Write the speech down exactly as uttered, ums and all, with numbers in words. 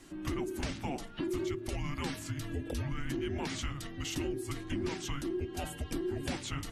Preoferta, chcecie tolerancji, w ogóle jej nie macie. Myślących inaczej, po prostu upływacie.